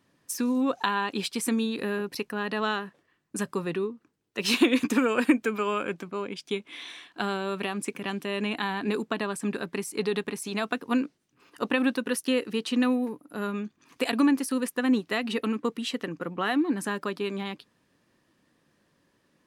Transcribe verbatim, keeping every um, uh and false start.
a ještě jsem ji uh, překládala za covidu, takže to bylo, to bylo, to bylo ještě uh, v rámci karantény a neupadala jsem do, depresí, do depresí. Naopak on opravdu to prostě většinou, um, ty argumenty jsou vystavený tak, že on popíše ten problém na základě nějaký